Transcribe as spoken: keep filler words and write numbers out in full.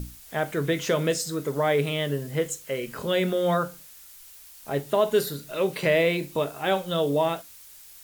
after Big Show misses with the right hand and hits a Claymore. I thought this was okay, but I don't know what.